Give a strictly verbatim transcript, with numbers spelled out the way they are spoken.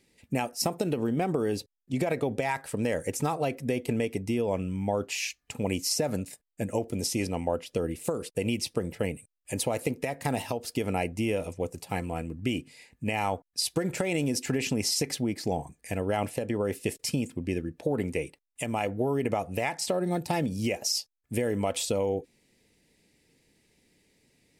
Now, something to remember is you got to go back from there. It's not like they can make a deal on March twenty-seventh and open the season on March thirty-first. They need spring training. And so I think that kind of helps give an idea of what the timeline would be. Now, spring training is traditionally six weeks long, and around February fifteenth would be the reporting date. Am I worried about that starting on time? Yes, very much so.